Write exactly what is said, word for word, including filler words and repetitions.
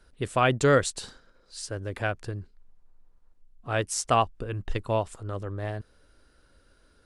"If I durst," said the captain, "I'd stop and pick off another man."